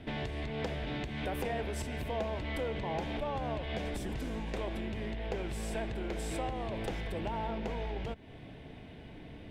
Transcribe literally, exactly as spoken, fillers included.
Ta fièvre si forte m'emporte, surtout quand tu nuis de cette sorte, ton amour me